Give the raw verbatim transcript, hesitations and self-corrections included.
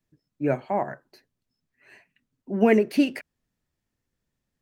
Your heart. When it keep